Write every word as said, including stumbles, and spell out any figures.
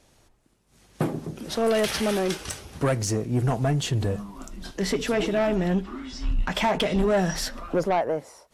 That's all I had to my name. Brexit, you've not mentioned it. The situation I'm in, I can't get any worse. It was like this.